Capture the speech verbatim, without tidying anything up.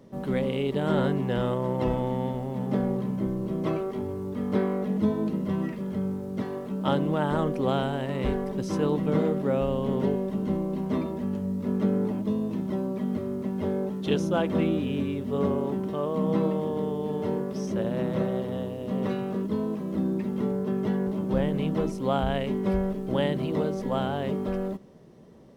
Great unknown, unwound like the silver rope, just like the evil Pope said when he was like, when he was like